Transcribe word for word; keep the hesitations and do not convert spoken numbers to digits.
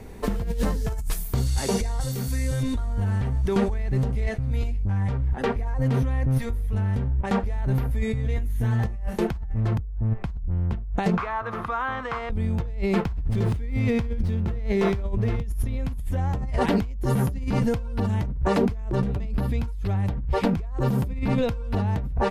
I got a feeling my life, the way to get me high. I gotta try to fly, I gotta feel inside. I gotta find every way to feel today all this inside. I need to see the light, I gotta make things right. Gotta feel alive.